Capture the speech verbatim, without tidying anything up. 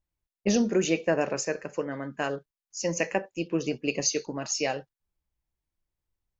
És un projecte de recerca fonamental, sense cap tipus d'implicació comercial.